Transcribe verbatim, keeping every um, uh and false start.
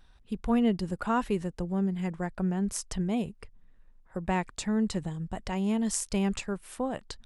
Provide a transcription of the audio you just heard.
He pointed to the coffee that the woman had recommenced to make. Her back turned to them, but Diana stamped her foot.